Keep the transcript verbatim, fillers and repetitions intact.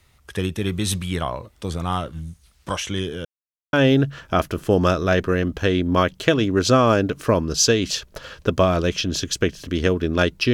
který ty ryby sbíral. To znamená, prošli... After former Labor M P Mike Kelly resigned from the seat. The by-election is expected to be held in late June.